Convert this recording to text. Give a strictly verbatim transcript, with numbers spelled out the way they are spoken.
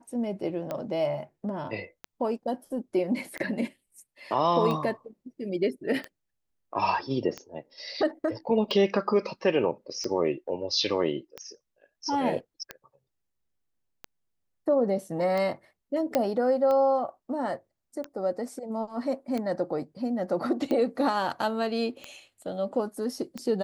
集めてるので、まあ、ええ。ポイ活っていうんですかね。ポイ活あ趣味です。あ、ああ、いいですね。え、この計画立てるのってすごい面白いですよね。そはい。れ作るまでに。そうですね。なんかいろいろ、まあ、ちょっと私もへ変なとこい、変なとこっていうか、あんまりその交通手